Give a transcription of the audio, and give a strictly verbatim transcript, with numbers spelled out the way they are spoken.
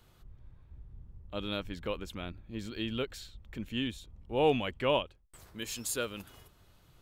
I don't know if he's got this, man. He's he looks confused. Oh my god. Mission seven.